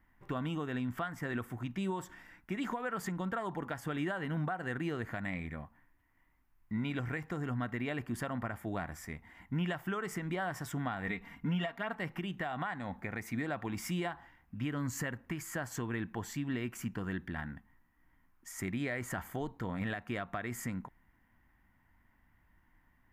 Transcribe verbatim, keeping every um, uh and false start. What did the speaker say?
tu amigo de la infancia de los fugitivos, que dijo haberlos encontrado por casualidad en un bar de Río de Janeiro. Ni los restos de los materiales que usaron para fugarse, ni las flores enviadas a su madre, ni la carta escrita a mano que recibió la policía dieron certeza sobre el posible éxito del plan. ¿Sería esa foto en la que aparecen